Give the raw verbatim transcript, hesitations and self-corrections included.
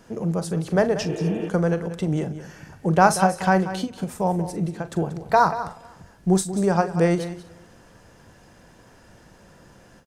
Und was wir nicht managen können, können wir nicht optimieren. Und da es halt keine Key-Performance-Indikatoren gab, mussten wir halt welche